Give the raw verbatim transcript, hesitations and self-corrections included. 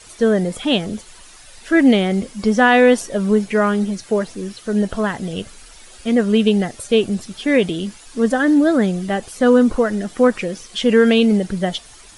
still in his hand, Ferdinand, desirous of withdrawing his forces from the Palatinate, and of leaving that state in security, was unwilling that so important a fortress should remain in the possession